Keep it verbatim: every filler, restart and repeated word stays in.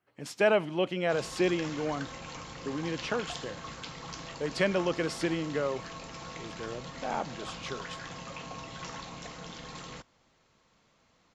Instead of looking at a city and going, do we need a church there? They tend to look at a city and go, is there a Baptist church?